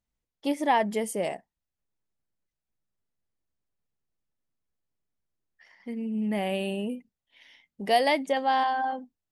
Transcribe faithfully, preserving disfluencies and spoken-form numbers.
किस राज्य से है? नहीं, गलत जवाब।